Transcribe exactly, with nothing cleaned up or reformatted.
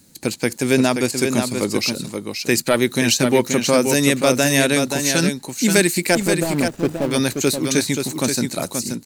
Z perspektywy nabywcy końcowego w tej sprawie konieczne było przeprowadzenie badania rynku szyn i weryfikacja danych przedstawionych przez uczestników koncentracji.